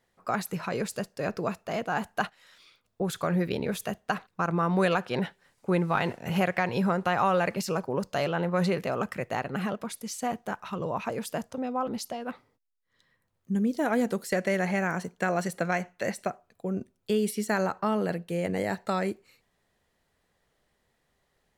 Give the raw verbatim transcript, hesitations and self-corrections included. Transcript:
voimakkaasti hajustettuja tuotteita, että uskon hyvin just, että varmaan muillakin kuin vain herkän ihon tai allergisilla kuluttajilla, niin voi silti olla kriteerinä helposti se, että haluaa hajustettomia valmisteita. No mitä ajatuksia teillä herää sitten tällaisista väitteistä, kun ei sisällä allergeenejä tai